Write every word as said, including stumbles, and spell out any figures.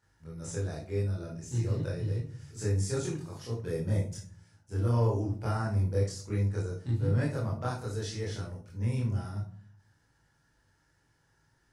ומנסה להגן על הנסיעות האלה. זה נסיעות שמתרחשות באמת. זה לא אולפן עם בקסקרין כזה. באמת המבט הזה שיש לנו פנימה,